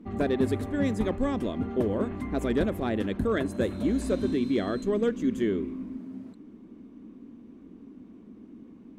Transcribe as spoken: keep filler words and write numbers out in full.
that it is experiencing a problem or has identified an occurrence that you set the D V R to alert you to.